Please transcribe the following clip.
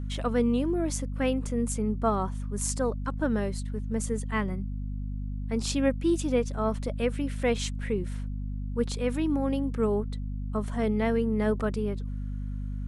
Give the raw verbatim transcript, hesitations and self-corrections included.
of a numerous acquaintance in Bath was still uppermost with Missus Allen, and she repeated it after every fresh proof, which every morning brought, of her knowing nobody at all.